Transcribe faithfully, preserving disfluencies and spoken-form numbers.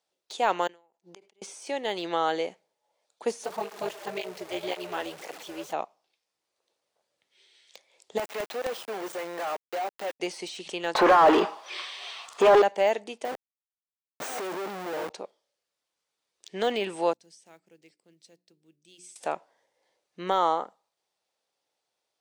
chiamano depressione animale questo comportamento degli animali in cattività. La creatura chiusa in gabbia perde i suoi cicli naturali e alla perdita segue il vuoto. Non il vuoto sacro del concetto buddista, ma